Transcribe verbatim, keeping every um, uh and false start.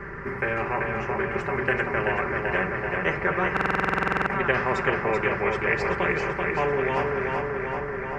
Ja harjoitusta, miten ne pelaa, miten ehkä vähän, miten Haskell-koodia voisi testata, jos haluaa.